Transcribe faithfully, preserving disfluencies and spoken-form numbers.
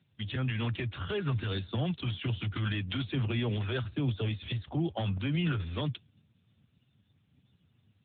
Week-end d'une enquête très intéressante sur ce que les Deux-Sévriers ont versé aux services fiscaux en deux mille vingt.